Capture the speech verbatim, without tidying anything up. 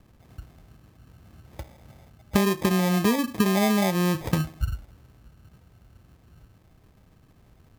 Порекомендуйте номер рейса.